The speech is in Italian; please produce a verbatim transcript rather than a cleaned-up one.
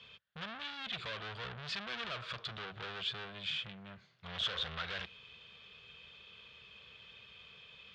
Non mi ricordo, mi sembra che l'ha fatto dopo l'esercito delle scimmie. Non lo so, se magari